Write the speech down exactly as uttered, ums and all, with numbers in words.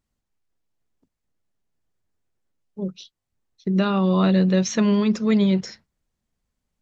Pô, que, que da hora, deve ser muito bonito.